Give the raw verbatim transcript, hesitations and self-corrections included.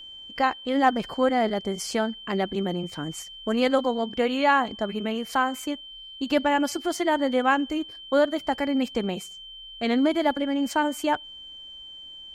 es la mejora de la atención a la primera infancia, poniendo como prioridad esta primera infancia y que para nosotros era relevante poder destacar en este mes. En el mes de la primera infancia